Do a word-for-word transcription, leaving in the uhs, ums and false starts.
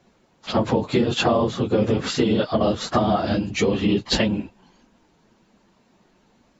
曾福傑 Charles Gardner C. Alastair and George Cheng